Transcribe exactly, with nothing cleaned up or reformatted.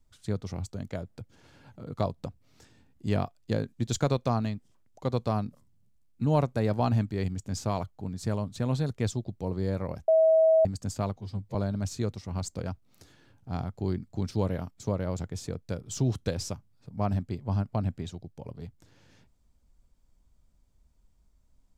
sijoitusrahastojen käyttö, kautta. Ja, ja nyt jos katsotaan, niin katsotaan nuorten ja vanhempien ihmisten salkkuun, niin siellä on, siellä on selkeä sukupolviero. Ihmisten salkussa on paljon enemmän sijoitusrahastoja ää, kuin, kuin suoria, suoria osakesijoittajia suhteessa vanhempi, vanhempiin sukupolviin.